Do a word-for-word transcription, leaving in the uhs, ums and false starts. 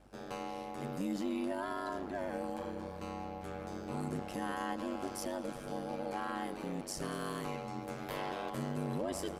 And here's a young girl on the kind of a telephone line through time, and the voice of